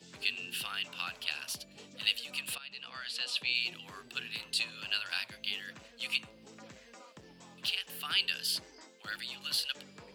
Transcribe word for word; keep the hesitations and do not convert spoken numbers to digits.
you can find podcasts. And if you can find an R S S feed or put it into another aggregator, you can you can't find us wherever you listen to